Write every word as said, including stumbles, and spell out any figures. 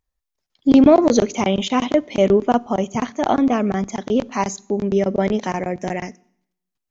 لیما بزرگترین شهر پرو و پایتخت آن در منطقه پست بوم بیابانی قرار دارد.